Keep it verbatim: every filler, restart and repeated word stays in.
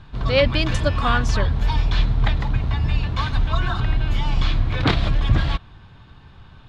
They had been to the concert.